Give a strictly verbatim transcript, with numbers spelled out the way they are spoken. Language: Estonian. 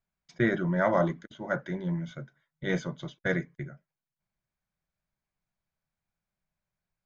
Ministeeriumi avalike suhete inimesed eesotsas Peritiga.